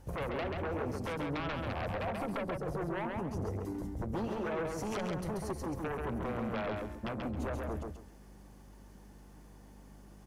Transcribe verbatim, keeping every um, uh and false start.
for a lightweight and sturdy monopod that also doubles as a walking stick. The B E O C M two sixty-four from Vanguard might be just what